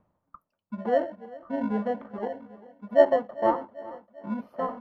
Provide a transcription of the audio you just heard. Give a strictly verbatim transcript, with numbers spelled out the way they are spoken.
deux rue du Reclos, zéro trois, huit cent